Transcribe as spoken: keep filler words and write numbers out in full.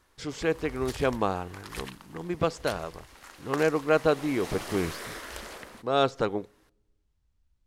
su sette che non si ammala, non, non mi bastava. Non ero grata a Dio per questo. Basta con